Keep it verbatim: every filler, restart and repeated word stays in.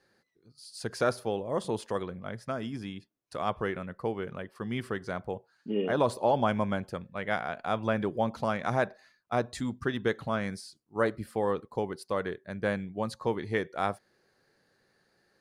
successful are also struggling. Like, it's not easy to operate under COVID. Like for me, for example, yeah. I lost all my momentum. Like I, I've landed one client. I had I had two pretty big clients right before the COVID started, and then once COVID hit, I've